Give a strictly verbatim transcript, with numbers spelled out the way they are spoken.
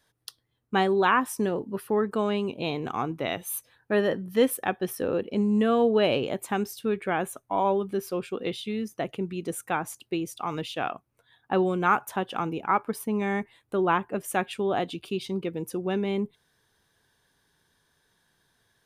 My last note before going in on this are that this episode in no way attempts to address all of the social issues that can be discussed based on the show. I will not touch on the opera singer, the lack of sexual education given to women,